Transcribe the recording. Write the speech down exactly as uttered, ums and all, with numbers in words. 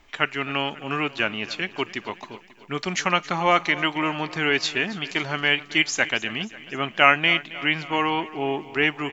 পরীক্ষার জন্য অনুরোধ জানিয়েছে কর্তৃপক্ষ। নতুন শনাক্ত হওয়া কেন্দ্রগুলোর মধ্যে রয়েছে মিকেলহ্যামের কিডস একাডেমি এবং টার্নেইড, গ্রিনসবরো ও ব্রেব্রুক